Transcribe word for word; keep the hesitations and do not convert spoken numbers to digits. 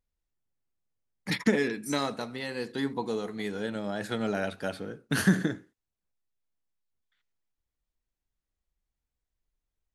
No, también estoy un poco dormido, ¿eh? No, a eso no le hagas caso, ¿eh?